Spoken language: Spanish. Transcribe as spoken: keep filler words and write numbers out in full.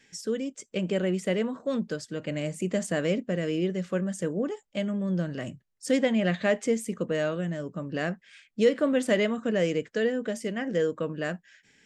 Zurich, en que revisaremos juntos lo que necesitas saber para vivir de forma segura en un mundo online. Soy Daniela Haches, psicopedagoga en EducomLab, y hoy conversaremos con la directora educacional de EducomLab